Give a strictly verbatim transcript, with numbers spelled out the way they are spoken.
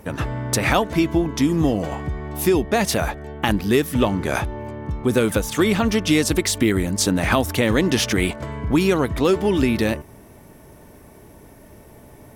to help people do more, feel better, and live longer. With over three hundred years of experience in the healthcare industry, we are a global leader